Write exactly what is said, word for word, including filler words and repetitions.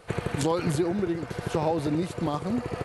sollten Sie unbedingt zu Hause nicht machen.